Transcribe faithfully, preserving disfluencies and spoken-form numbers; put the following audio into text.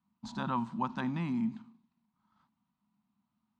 instead of what they need.